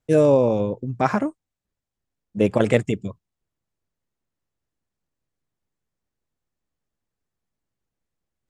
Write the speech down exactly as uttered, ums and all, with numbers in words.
sido un pájaro de cualquier tipo.